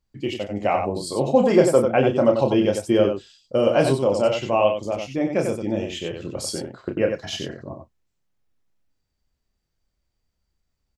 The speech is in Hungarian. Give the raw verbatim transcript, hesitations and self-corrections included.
ütéstechnikához. Hol végeztem egyetemet, ha végeztél? Ez volt az első vállalkozás. Ilyen kezdeti nehézségekről beszélünk, hogy érdekességekről.